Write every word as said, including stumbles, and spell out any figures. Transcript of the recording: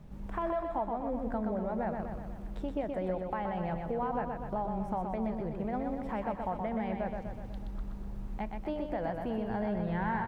ถ้าเรื่องพอว่ามึงกังวลว่าแบบขี้เกียจจะยกไปอะไรเงี้ยเพราะว่าแบบลองซ้อมเป็นอย่างอื่นที่ไม่ต้องใช้กับพอปได้ไหมแบบ acting แต่ละซีนอะไรอย่างเงี้ย